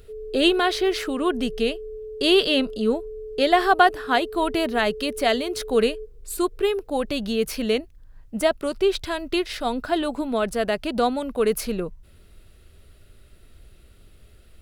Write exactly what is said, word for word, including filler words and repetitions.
এই মাসের শুরুর দিকে এএমইউ এলাহাবাদ হাইকোর্টের রায়কে চ্যালেঞ্জ করে সুপ্রিম কোর্টে গিয়েছিলেন, যা প্রতিষ্ঠানটির সংখ্যালঘু মর্যাদাকে দমন করেছিল।